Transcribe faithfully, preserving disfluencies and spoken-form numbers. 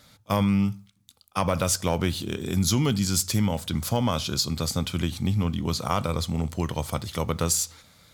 Ähm, aber dass, glaube ich, in Summe dieses Thema auf dem Vormarsch ist und dass natürlich nicht nur die U S A da das Monopol drauf hat. Ich glaube, das